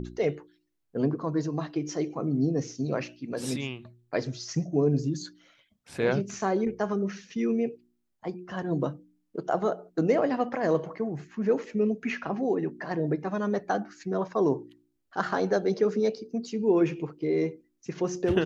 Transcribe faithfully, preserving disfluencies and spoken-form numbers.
muito tempo. Eu lembro que uma vez eu marquei de sair com a menina, assim, eu acho que mais ou menos Sim. faz uns cinco anos isso. Certo. A gente saiu, tava no filme, aí caramba, eu tava, eu nem olhava pra ela, porque eu fui ver o filme, eu não piscava o olho, caramba, e tava na metade do filme, ela falou, haha, ainda bem que eu vim aqui contigo hoje, porque se fosse pelo